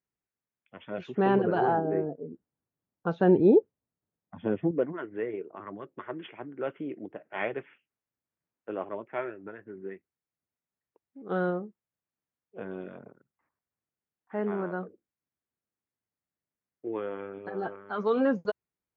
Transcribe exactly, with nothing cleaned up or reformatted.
عشان أشوف هم اشمعنى بنوها بقى إزاي. ال عشان إيه؟ عشان أشوف بنوها إزاي، الأهرامات ما حدش لحد دلوقتي مت عارف الأهرامات فعلًا اتبنت إزاي. آه. آآ حلو ده. ف و أنا أظن الز